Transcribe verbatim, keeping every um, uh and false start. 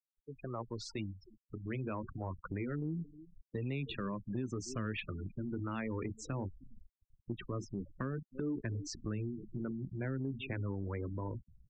We can now proceed to bring out more clearly the nature of this assertion and denial itself, which was referred to and explained in a merely general way above.